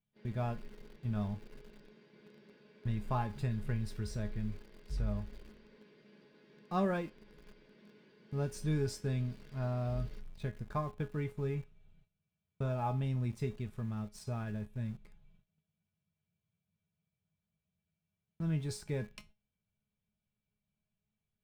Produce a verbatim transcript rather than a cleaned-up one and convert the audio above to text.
we got, you know, maybe five, ten frames per second. So, alright, let's do this thing. Uh, check the cockpit briefly, but I'll mainly take it from outside, I think. Let me just get